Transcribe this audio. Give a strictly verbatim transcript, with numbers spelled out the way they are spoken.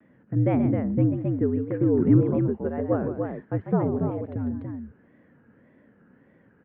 And then, thinking silly, cruel impulses that I was, I saw what I had done.